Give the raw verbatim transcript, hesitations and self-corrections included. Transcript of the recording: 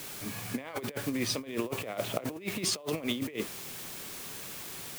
Matt would definitely be somebody to look at. I believe he sells them on eBay.